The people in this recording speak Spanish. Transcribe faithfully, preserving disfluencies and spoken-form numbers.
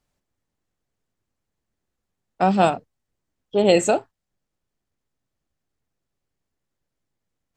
Ajá. ¿Qué es eso?